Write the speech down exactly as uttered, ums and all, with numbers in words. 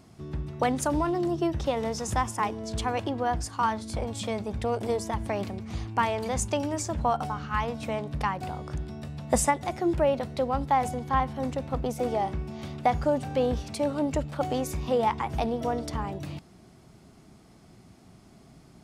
When someone in the U K loses their sight, the charity works hard to ensure they don't lose their freedom by enlisting the support of a highly trained guide dog. The centre can breed up to one thousand five hundred puppies a year. There could be two hundred puppies here at any one time.